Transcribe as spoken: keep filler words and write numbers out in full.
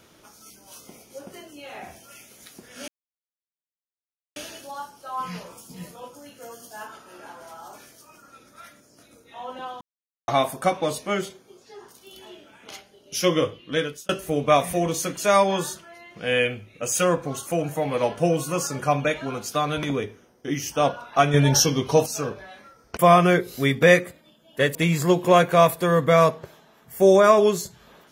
What's in here? Block Donald. Locally grown fast food, L O L. Oh no. Half a cup, I suppose. Sugar. Let it sit for about four to six hours. And a syrup will form from it. I'll pause this and come back when it's done anyway. Eased up onion and sugar cough syrup. Whānau, we back. That these look like after about four hours.